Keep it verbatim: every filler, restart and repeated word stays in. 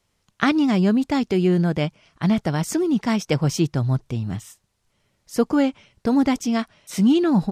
兄が読みたいというので、あなたはすぐに返してほしいと思っています。そこへ友達が次の